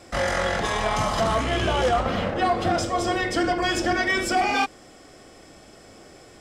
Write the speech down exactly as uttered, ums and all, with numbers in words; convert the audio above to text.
Ja, Kasper, så det ikke til, der bliver skændet ind sammen.